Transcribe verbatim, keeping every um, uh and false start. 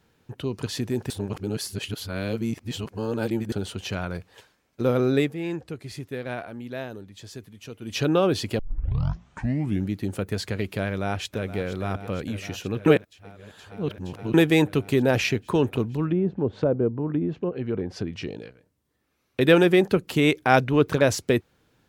Il presidente di un'invitazione sociale. Allora, l'evento che si terrà a Milano il diciassette, diciotto, diciannove si chiama. Vi invito infatti a scaricare l'hashtag, l'app I Ci Sono Due. Un evento che nasce contro il bullismo, cyberbullismo e violenza di genere. Ed è un evento che ha due o tre aspetti